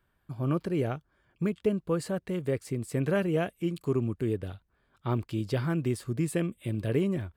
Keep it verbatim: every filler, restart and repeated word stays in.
ᱦᱚᱱᱚᱛ ᱨᱮᱭᱟᱜ ᱢᱤᱫᱴᱮᱱ ᱯᱚᱭᱥᱟ ᱛᱮ ᱣᱮᱠᱥᱤᱱ ᱥᱮᱸᱫᱽᱨᱟ ᱨᱮᱭᱟᱜ ᱤᱧ ᱠᱩᱨᱩᱢᱩᱴᱩᱭᱮᱫᱟ, ᱟᱢ ᱠᱤ ᱡᱟᱦᱟᱱ ᱫᱤᱥᱦᱩᱫᱤᱥᱮᱢ ᱮᱢ ᱫᱟᱲᱮᱭᱟᱹᱧᱟ ?